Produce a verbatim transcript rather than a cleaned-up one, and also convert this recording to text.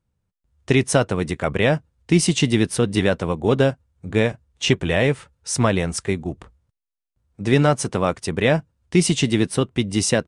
тридцатого декабря тысяча девятьсот девятого года Г. Чепляев, Смоленской губ. двенадцатого октября тысяча девятьсот пятьдесят